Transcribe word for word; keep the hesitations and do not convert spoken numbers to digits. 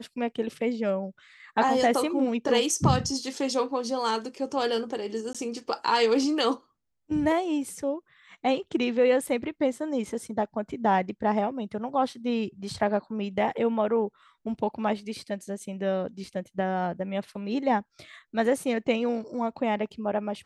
comer aquele feijão. Acontece ah, eu tô com muito. Três potes de feijão congelado que eu tô olhando pra eles assim, tipo, ai, hoje não. Não é isso. É incrível, e eu sempre penso nisso, assim, da quantidade, para realmente. Eu não gosto de, de estragar comida, eu moro um pouco mais distante, assim, do, distante da, da minha família, mas, assim, eu tenho uma cunhada que mora mais